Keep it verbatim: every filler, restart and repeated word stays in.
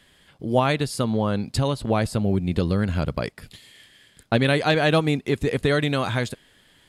Why does someone, tell us why someone would need to learn how to bike? I mean, I I, I don't mean if they, if they already know how to,